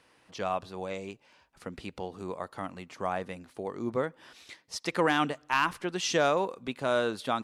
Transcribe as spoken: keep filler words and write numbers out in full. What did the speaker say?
jobs away from people who are currently driving for Uber. Stick around after the show because John